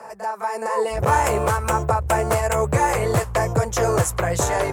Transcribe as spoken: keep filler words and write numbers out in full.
Давай наливай, мама, папа, не ругай, лето кончилось, прощай.